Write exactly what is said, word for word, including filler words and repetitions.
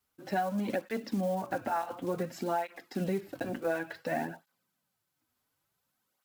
tell me a bit more about what it's like to live and work there.